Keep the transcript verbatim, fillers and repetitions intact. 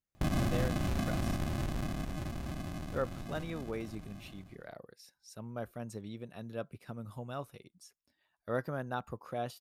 There in the press. There are plenty of ways you can achieve your hours. Some of my friends have even ended up becoming home health aides. I recommend not procrast-